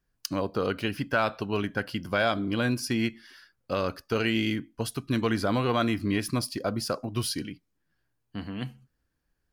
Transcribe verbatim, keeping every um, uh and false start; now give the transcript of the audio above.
od Griffitha. To boli takí dvaja milenci, ktorí postupne boli zamorovaní v miestnosti, aby sa udusili. Mm-hmm.